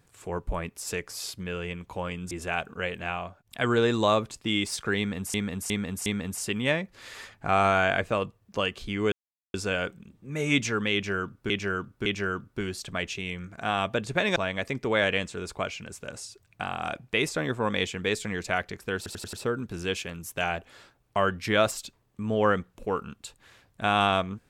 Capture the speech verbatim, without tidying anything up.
four point six million coins he's at right now. I really loved the Scream and Steam and Steam and Steam Insigne. Uh, I felt like he was was a major, major, major, major boost to my team. Uh, but depending on playing, I think the way I'd answer this question is this. Uh, based on your formation, based on your tactics, there's certain positions that are just more important. Um,